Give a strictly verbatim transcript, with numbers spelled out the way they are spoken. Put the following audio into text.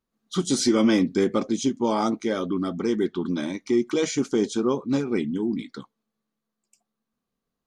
Successivamente partecipò anche ad una breve tournée che i Clash fecero nel Regno Unito.